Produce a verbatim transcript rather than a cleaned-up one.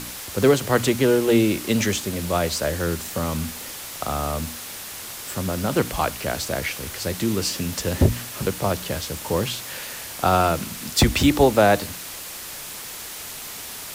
But there was a particularly interesting advice I heard from um, from another podcast, actually, because I do listen to other podcasts, of course, um, to people that